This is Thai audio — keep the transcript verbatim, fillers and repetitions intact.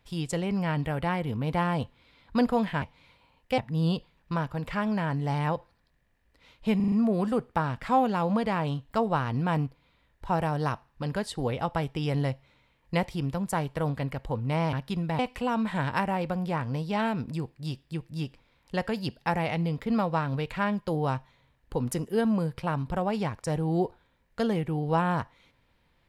ผีจะเล่นงานเราได้หรือไม่ได้มันคงหายแแบบนี้มาค่อนข้างนานแล้วเห็นหมูหลุดปากเข้าเล้าเมื่อใดก็หวานมันพอเราหลับมันก็ฉวยเอาไปเตียนเลยนะทีมต้องใจตรงกันกับผมแน่กินแบบแค่คลำหาอะไรบางอย่างในย่ามหยุกหยิกหยุกหยิกแล้วก็หยิบอะไรอันนึงขึ้นมาวางไว้ข้างตัวผมจึงเอื้อมมือคลำเพราะว่าอยากจะรู้ก็เลยรู้ว่า